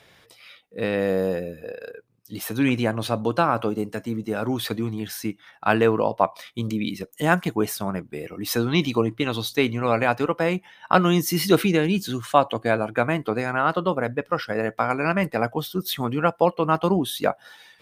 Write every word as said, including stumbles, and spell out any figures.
Ehm, gli Stati Uniti hanno sabotato i tentativi della Russia di unirsi all'Europa in divise. E anche questo non è vero. Gli Stati Uniti, con il pieno sostegno dei loro alleati europei, hanno insistito fin dall'inizio sul fatto che l'allargamento della NATO dovrebbe procedere parallelamente alla costruzione di un rapporto NATO-Russia.